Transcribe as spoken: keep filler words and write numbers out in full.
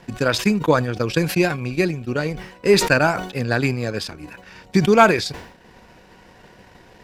y tras cinco años de ausencia, Miguel Indurain estará en la línea de salida. Titulares.